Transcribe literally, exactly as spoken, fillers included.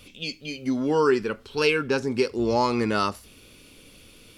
you, you, you worry that a player doesn't get long enough